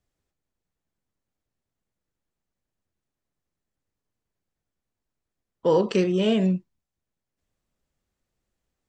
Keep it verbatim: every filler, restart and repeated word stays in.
Oh, qué bien.